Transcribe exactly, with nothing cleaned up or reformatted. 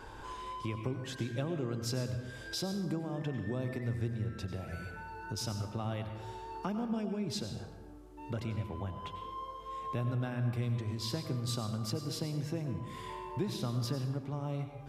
He approached the elder and said, "Son, go out and work in the vineyard today." The son replied, "I'm on my way, sir." But he never went. Then the man came to his second son and said the same thing. This son said in reply,